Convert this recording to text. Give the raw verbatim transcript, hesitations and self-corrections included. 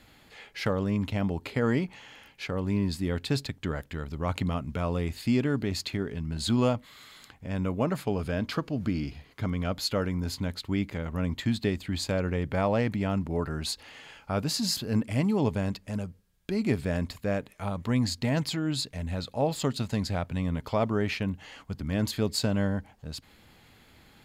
Charlene Campbell-Carey. Charlene is the artistic director of the Rocky Mountain Ballet Theater based here in Missoula. And a wonderful event, Triple B, coming up starting this next week, uh, running Tuesday through Saturday, Ballet Beyond Borders. Uh, this is an annual event and a big event that uh, brings dancers and has all sorts of things happening in a collaboration with the Mansfield Center.